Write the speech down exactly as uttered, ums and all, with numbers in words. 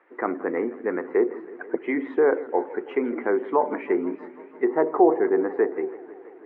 Company, Limited, a producer of pachinko slot machines, is headquartered in the city.